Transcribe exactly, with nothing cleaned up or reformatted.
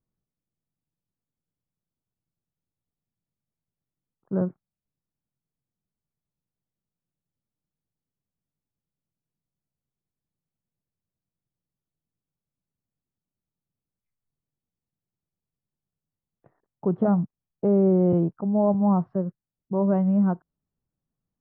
Claro. Escucha, eh, ¿cómo vamos a hacer? Vos venís acá